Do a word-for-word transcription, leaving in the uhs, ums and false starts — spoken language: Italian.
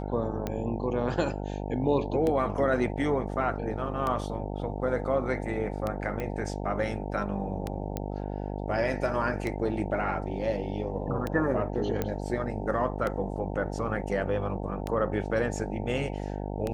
è ancora è molto oh, ancora di più, infatti. No, no, sono son quelle cose che francamente spaventano spaventano anche quelli bravi, eh. Io no, ho fatto certo. immersioni in grotta con, con persone che avevano ancora più esperienza di me. Un